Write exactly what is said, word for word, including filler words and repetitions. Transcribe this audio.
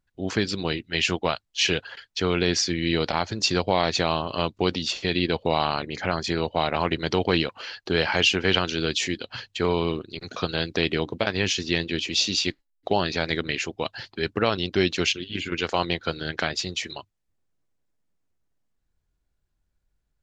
无非字母美术馆是就类似于有达芬奇的画，像呃波提切利的画、米开朗基罗的画，然后里面都会有，对，还是非常值得去的。就您可能得留个半天时间就去细细逛一下那个美术馆。对，不知道您对就是艺术这方面可能感兴趣吗？